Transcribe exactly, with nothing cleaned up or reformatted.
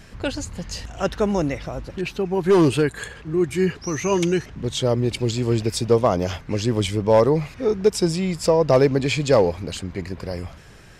korzystać. Od komuny chodzę. Jest to obowiązek ludzi porządnych. Bo trzeba mieć możliwość decydowania, możliwość wyboru, decyzji, co dalej będzie się działo w naszym pięknym kraju.